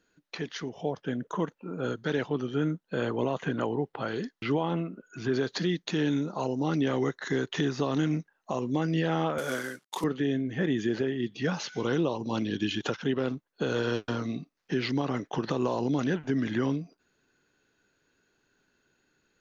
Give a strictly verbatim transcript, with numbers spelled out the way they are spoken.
کچ و خورتن کرد بری خود دن ولاتن اروپای جوان زیدتریتن آلمانیا وک تیزانن آلمانیا کردین هری زیده دیاسپورا ل آلمانیا دیجی تقریبا اجمالا کردال آلمانیا دو میلیون